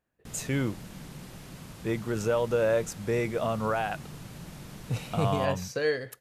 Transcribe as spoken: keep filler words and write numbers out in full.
two. Big Griselda X Big Unwrapped. Um, yes, sir.